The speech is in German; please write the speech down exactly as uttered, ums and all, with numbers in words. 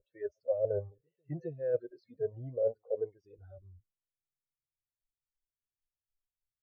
dass wir jetzt warnen, hinterher wird es wieder niemand kommen gesehen haben.